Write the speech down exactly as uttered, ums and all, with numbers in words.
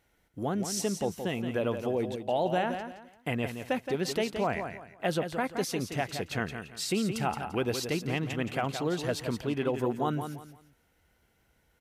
One simple thing that avoids all that: an effective estate plan. As a practicing tax attorney, Scene Todd with Estate Management Counselors has completed over one